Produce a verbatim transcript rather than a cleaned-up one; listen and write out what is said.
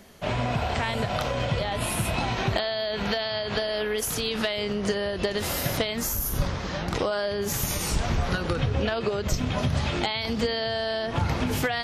Kind of, yes. Uh, the the receive and uh, the defense was no good. No good, and uh, France.